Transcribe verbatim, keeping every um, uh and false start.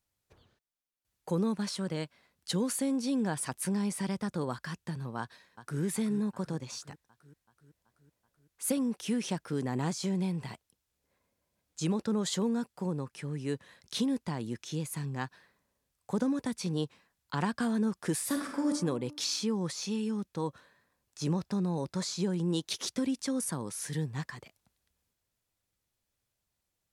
この場所で朝鮮人が殺害されたと分かったのは偶然のことでした。せんきゅうひゃくななじゅうねんだい、地元の小学校の教諭絹田幸恵さんが子どもたちに荒川の掘削工事の歴史を教えようと地元のお年寄りに聞き取り調査をする中で、